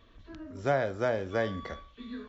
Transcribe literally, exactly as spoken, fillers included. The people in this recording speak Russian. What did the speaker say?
зая зая заинька